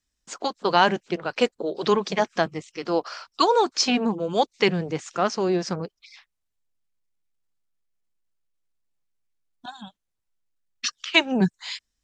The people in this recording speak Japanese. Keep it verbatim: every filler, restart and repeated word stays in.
スポットがあるっていうのが結構驚きだったんですけど、どのチームも持ってるんですか？そういうその、うん、兼務。